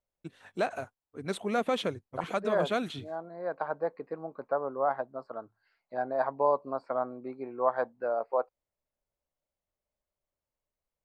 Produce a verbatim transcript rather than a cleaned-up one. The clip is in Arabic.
لا، الناس كلها فشلت، مفيش حد ما تحديات، فشلش. يعني هي تحديات كتير ممكن تقابل الواحد مثلا. يعني إحباط مثلا بيجي للواحد آه، في وقت